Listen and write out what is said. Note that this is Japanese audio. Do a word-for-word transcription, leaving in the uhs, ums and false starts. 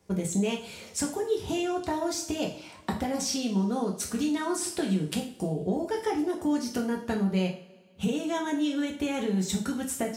ですね、そこに塀を倒して新しいものを作り直すという結構大掛かりな工事となったので、塀側に植えてある植物たち